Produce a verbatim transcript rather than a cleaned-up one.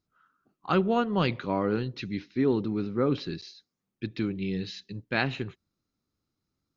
I want my garden to be filled with roses, petunias and passion.